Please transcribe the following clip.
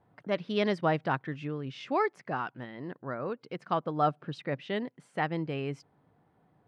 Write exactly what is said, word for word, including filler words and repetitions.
that he and his wife, Doctor Julie Schwartz Gottman, wrote. It's called The Love Prescription, Seven Days